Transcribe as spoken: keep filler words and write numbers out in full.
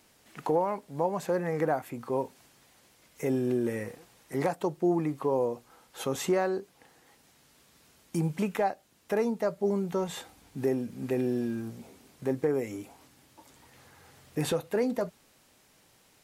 Como vamos a ver en el gráfico, el, el gasto público social implica treinta puntos del, del, del P B I. De esos treinta